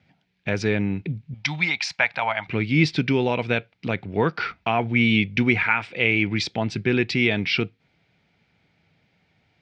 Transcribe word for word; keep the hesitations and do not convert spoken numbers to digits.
As in, do we expect our employees to do a lot of that like work? Are we, do we have a responsibility, and should